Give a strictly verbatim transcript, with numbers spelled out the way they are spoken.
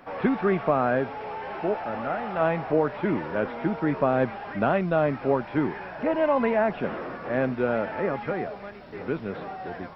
two three five, nine nine four two. That's two three five, nine nine four two. Get in on the action. And, uh, hey, I'll tell you, the business will be